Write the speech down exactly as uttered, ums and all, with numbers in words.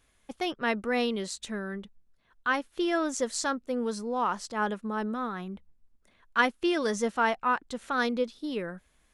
I think my brain is turned. I feel as if something was lost out of my mind. I feel as if I ought to find it here.